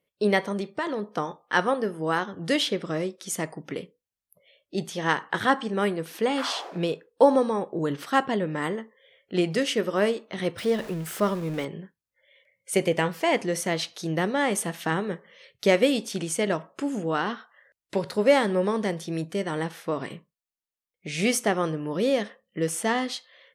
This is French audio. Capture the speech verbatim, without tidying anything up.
Il n'attendit pas longtemps avant de voir deux chevreuils qui s'accouplaient. Il tira rapidement une flèche, mais au moment où elle frappa le mâle, les deux chevreuils reprirent une forme humaine. C'était en fait le sage Kindama et sa femme qui avaient utilisé leur pouvoir pour trouver un moment d'intimité dans la forêt. Juste avant de mourir, le sage